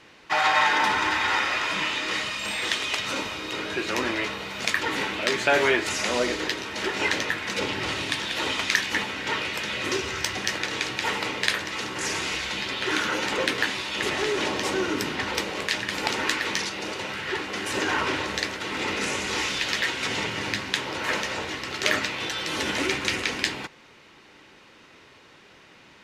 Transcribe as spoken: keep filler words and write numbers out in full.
It's owning me. Why are you sideways? I don't like it.